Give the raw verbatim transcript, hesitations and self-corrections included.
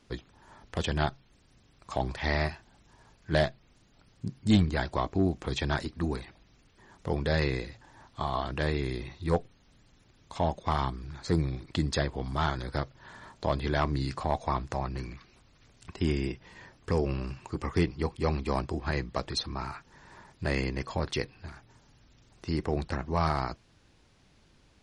พระชนะของแท้และยิ่งใหญ่กว่าผู้เผยชนะอีกด้วยพระองค์ได้ได้ยกข้อความซึ่งกินใจผมมากนะครับตอนที่แล้วมีข้อความตอนหนึ่งที่พระองค์คือพระคริสต์ยกย่องยอนผู้ให้บัพติศมาในในข้อเจ็ดนะที่พระองค์ตรัสว่า